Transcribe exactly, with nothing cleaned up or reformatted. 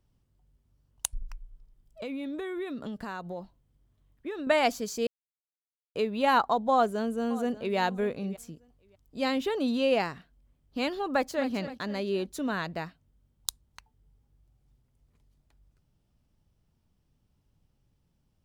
Ewimber wim nkaabɔ. Wim bɛyɛ hyehye ewia a ɔbɔɔ zenzenzem ewiaber nti. Yɛnhwɛ ne yie a, hɛn ho bɛkyerɛ hɛn ana yɛtum ada.